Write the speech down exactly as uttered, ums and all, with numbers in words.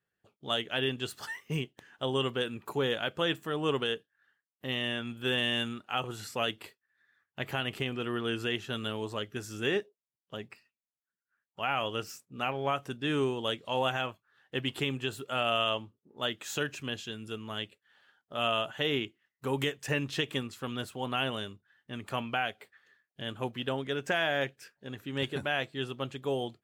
Like, I didn't just play a little bit and quit. I played for a little bit, and then I was just like, I kind of came to the realization and was like, this is it? Like, wow, that's not a lot to do. Like, all I have, it became just, um, like, search missions and, like, uh, hey, go get ten chickens from this one island and come back and hope you don't get attacked. And if you make it back, here's a bunch of gold.